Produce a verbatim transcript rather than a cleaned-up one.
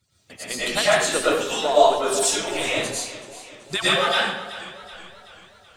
and catches the football with two hands. Then one,